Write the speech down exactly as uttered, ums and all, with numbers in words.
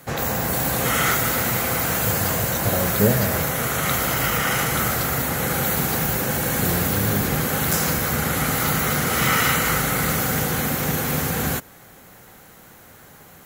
saja.